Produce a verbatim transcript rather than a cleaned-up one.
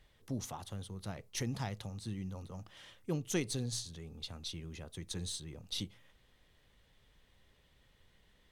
步伐穿梭在全台同志运动中，用最真实的影像记录下最真实的勇气。